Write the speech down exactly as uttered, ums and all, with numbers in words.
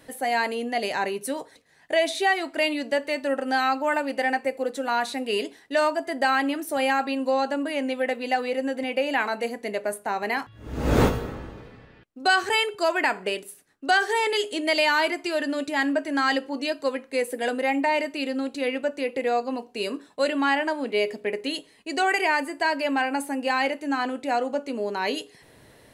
സയാനി ഇന്നലെ അറിയിച്ചു. Russia Ukraine യുദ്ധത്തെ തുടർന്ന് ആഗോള വിതരണത്തെക്കുറിച്ചുള്ള ആശങ്കയിൽ ലോകത്ത് ധാന്യം, സോയാബീൻ, ഗോതമ്പ് എന്നിവയുടെ വില ഉയരുന്നതിനിടയിലാണ് അദ്ദേഹത്തിന്റെ പ്രസ്താവന. Bahrain Covid updates. ബഹ്റൈനിൽ ഇന്നലെ ആയിരത്തി ഒരുന്നൂറ്റി അൻപത്തിനാല് പുതിയ കോവിഡ് കേസുകളും രണ്ടായിരത്തി ഇരുന്നൂറ്റി എഴുപത്തിയെട്ട് രോഗമുക്തിയും ഒരു മരണവും രേഖപ്പെടുത്തി. ഇതോടെ രാജ്യത്താകെ മരണസംഖ്യ ആയിരത്തി നാനൂറ്റി അറുപത്തി മൂന്നായി.